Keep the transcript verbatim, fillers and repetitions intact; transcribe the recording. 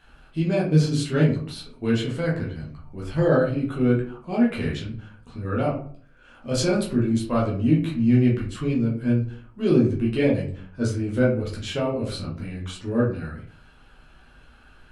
He met Missus Stringham's, which affected him. With her, he could, on occasion, clear it up. A sense produced by the mute communion between them, and really the beginning, as the event was to show of something extraordinary.